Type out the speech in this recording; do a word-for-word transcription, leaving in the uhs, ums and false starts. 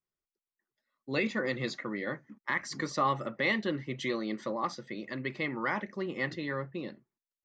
Later in his career, Aksakov abandoned Hegelian philosophy and became radically anti-European.